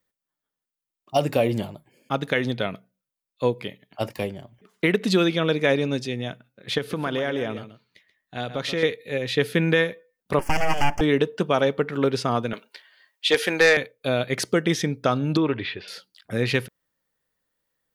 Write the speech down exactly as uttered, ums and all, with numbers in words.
അത് കഴിഞ്ഞാണ് അത് കഴിഞ്ഞിട്ടാണ് ഓക്കെ അത് കഴിഞ്ഞാണ് എടുത്തു ചോദിക്കാനുള്ളൊരു കാര്യം എന്ന് വെച്ച് കഴിഞ്ഞാൽ ഷെഫ് മലയാളിയാണ്. പക്ഷേ ഷെഫിൻ്റെ പ്രൊഫൈൽ എടുത്ത് പറയപ്പെട്ടുള്ളൊരു സാധനം ഷെഫിൻ്റെ എക്സ്പെർട്ടീസ് ഇൻ തന്തൂർ ഡിഷസ്. അതായത് ഷെഫ്